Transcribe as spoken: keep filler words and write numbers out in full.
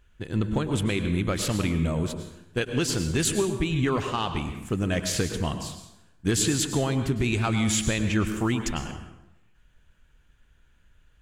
And the point was made to me by somebody who knows that, listen, this will be your hobby for the next six months. This is going to be how you spend your free time.